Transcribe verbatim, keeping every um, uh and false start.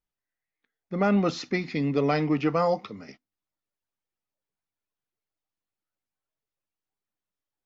The man was speaking the language of alchemy.